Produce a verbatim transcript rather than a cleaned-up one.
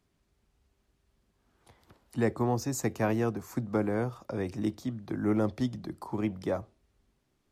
Il a commencé sa carrière de footballeur avec l'équipe de l'Olympique de Khouribga.